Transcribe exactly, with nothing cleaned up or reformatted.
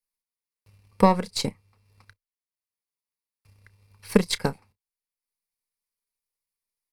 Povrće. Frčkav.